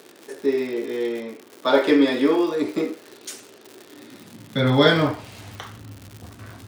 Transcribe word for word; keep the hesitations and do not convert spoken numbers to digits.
este, eh, para que me ayuden. Pero bueno,